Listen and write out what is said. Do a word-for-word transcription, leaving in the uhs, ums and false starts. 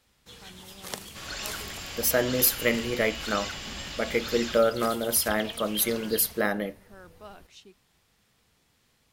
The sun is friendly right now, but it will turn on us and consume this planet.